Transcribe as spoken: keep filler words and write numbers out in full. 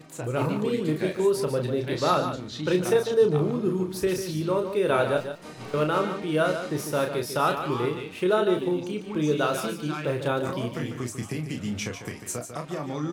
ब्राह्मी लिपि को समझने के बाद प्रिंसेप ने मूल रूप से सीलोन के राजा देवनामपिया तिस्सा के साथ मिले शिलालेखों की प्रियदासी की पहचान की थी।